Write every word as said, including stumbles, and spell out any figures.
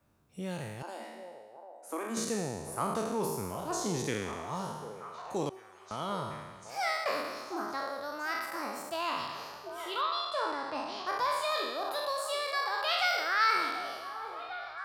いやいや、それにしてもサンタクロースまだ信じてるな。子供なまた子供扱いして。ヒロ兄ちゃんだって私よりよっつ年上なだけじゃない。